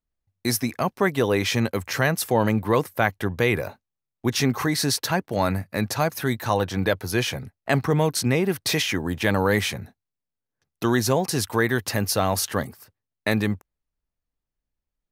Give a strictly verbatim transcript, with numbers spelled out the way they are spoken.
is the upregulation of transforming growth factor beta, which increases type one and type three collagen deposition and promotes native tissue regeneration. The result is greater tensile strength and improved